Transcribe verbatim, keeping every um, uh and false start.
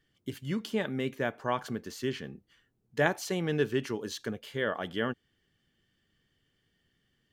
If you can't make that proximate decision, that same individual is going to care, I guarantee.